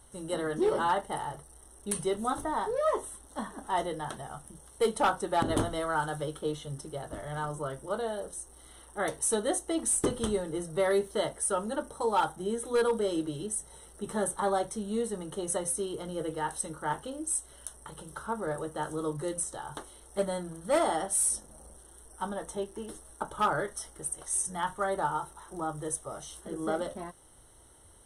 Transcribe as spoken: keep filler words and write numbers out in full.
You can get her a new iPad. You did want that? Yes. I did not know. They talked about it when they were on a vacation together, and I was like, what ifs? All right, so this big sticky unit is very thick, so I'm going to pull off these little babies because I like to use them in case I see any of the gaps and crackies. I can cover it with that little good stuff. And then this, I'm going to take these apart because they snap right off. I love this bush. I love it.